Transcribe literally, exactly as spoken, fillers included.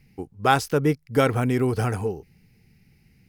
वास्तविक गर्भनिरोधण हो।